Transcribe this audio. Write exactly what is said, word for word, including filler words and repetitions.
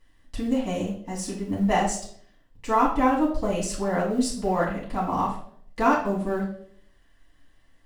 through the hay, as suited them best, dropped out of a place where a loose board had come off, got over,